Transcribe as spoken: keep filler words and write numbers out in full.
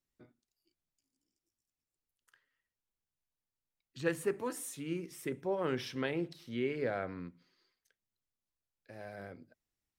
je ne sais pas si c'est pas un chemin qui est... Euh, euh,